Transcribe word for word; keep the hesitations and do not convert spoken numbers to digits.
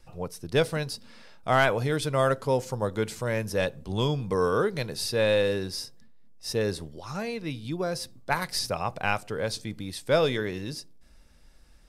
What's the difference? All right, well, here's an article from our good friends at Bloomberg, and it says, says why the U S backstop after S V B's failure is